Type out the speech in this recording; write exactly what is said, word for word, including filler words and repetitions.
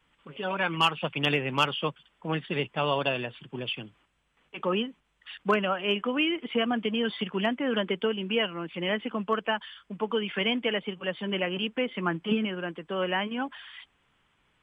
Porque ahora en marzo, a finales de marzo, ¿cómo es el estado ahora de la circulación? ¿El COVID? Bueno, el COVID se ha mantenido circulante durante todo el invierno. En general se comporta un poco diferente a la circulación de la gripe, se mantiene durante todo el año.